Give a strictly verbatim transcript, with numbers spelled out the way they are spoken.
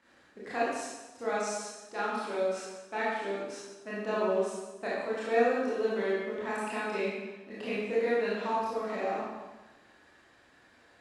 The cuts, thrusts, downstrokes, backstrokes, and doubles that Corchuelo delivered were past counting and came thicker than hawks or hail.